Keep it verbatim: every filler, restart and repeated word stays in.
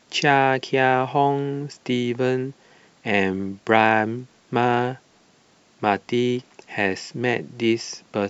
Chia Kiah Hong Steve and Braema Mathi has met this person